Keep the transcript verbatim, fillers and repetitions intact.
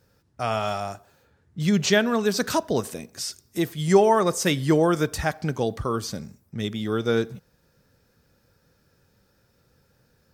uh, you generally, there's a couple of things. If you're, let's say you're the technical person, maybe you're the